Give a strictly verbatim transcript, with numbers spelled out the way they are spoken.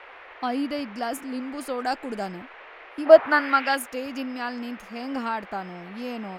ಐದೈದ್ glass ಲಿಂಬು soda ಕುಡ್ದಾನ. ಇವತ್ ನನ್ ಮಗಾ ಸ್ಟೇಜಿನ್ ಮ್ಯಾಲ್ ನಿಂತ್ ಹೆಂಗ್ ಹಾಡ್ತಾನೋ ಏನೋ.